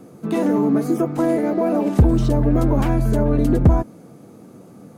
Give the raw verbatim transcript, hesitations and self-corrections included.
Quiero un besito, pega, bola, un push, un mango, hasa, un lindo